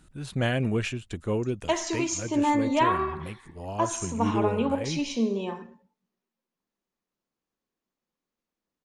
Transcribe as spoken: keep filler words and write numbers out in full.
This man wishes to go to the state legislature and make laws for you to obey.